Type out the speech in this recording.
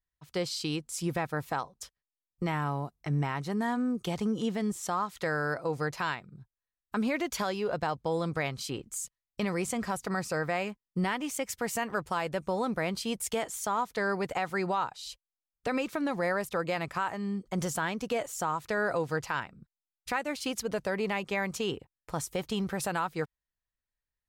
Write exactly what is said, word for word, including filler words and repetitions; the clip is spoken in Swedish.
softest sheets you've ever felt. Now, imagine them getting even softer over time. I'm here to tell you about Boll and Branch sheets. In a recent customer survey, ninety-six percent replied that Boll and Branch sheets get softer with every wash. They're made from the rarest organic cotton and designed to get softer over time. Try their sheets with a thirty-night guarantee, plus fifteen percent off your